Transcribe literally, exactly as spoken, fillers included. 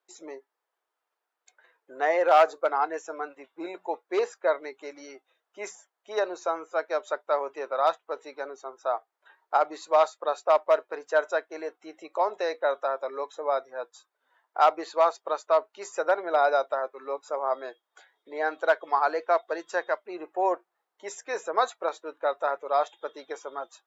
इसमें नए राज्य बनाने संबंधी बिल को पेश करने के लिए किसकी अनुशंसा की आवश्यकता होती है? तो राष्ट्रपति की अनुशंसा। अविश्वास प्रस्ताव पर परिचर्चा के लिए तिथि कौन तय करता है? तो लोकसभा अध्यक्ष। अविश्वास प्रस्ताव किस सदन में लाया जाता है? तो लोकसभा में। नियंत्रक महालेखा परीक्षक अपनी रिपोर्ट किसके समक्ष प्रस्तुत करता है? तो राष्ट्रपति के समक्ष।